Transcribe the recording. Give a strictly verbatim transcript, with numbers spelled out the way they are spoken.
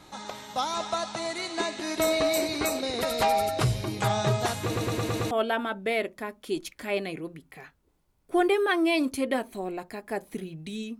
Thola maber ka kech kae Nairobi ka. Kuonde mang'eny tedo thola kaka three D,